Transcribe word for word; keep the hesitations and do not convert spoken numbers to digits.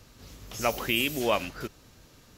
Lọc khí bùa ẩm khử